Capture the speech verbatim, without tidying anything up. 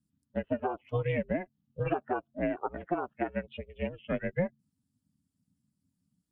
Mesela Suriye'de, Irak'a e, Amerikan askerlerini çekeceğini söyledi.